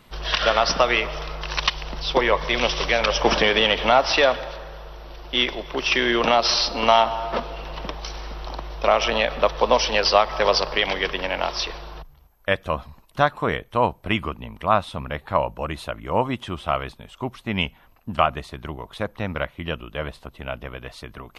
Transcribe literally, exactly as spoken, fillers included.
da nastavi svoju aktivnost u Generalnoj skupštini Ujedinjenih nacija i upućuju nas na traženje da podnošenje zahteva za prijem u Ujedinjene nacije. Eto, tako je to prigodnim glasom rekao Borisav Jović u Saveznoj skupštini dvadeset drugog septembra hiljadu devetsto devedeset druge.